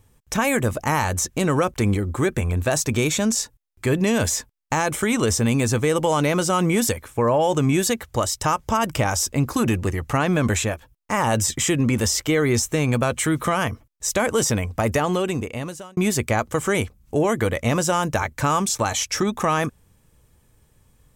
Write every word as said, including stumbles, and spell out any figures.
Tired of ads interrupting your gripping investigations? Good news. Ad-free listening is available on Amazon Music for all the music plus top podcasts included with your Prime membership. Ads shouldn't be the scariest thing about true crime. Start listening by downloading the Amazon Music app for free or go to amazon.com slash true crime.